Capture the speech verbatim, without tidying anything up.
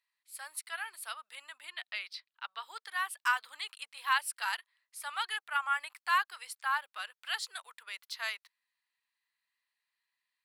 संस्करण सब भिन्न भिन्न अछि आ बहुत रास आधुनिक इतिहासकार समग्र प्रामाणिकताक विस्तार पर प्रश्न उठबैत छथि।